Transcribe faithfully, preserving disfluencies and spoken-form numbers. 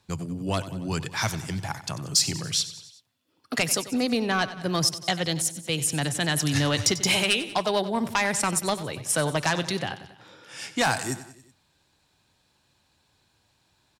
of what would have an impact on those humors. Okay, so maybe not the most evidence-based medicine as we know it today, although a warm fire sounds lovely, so like I would do that. Yeah, it,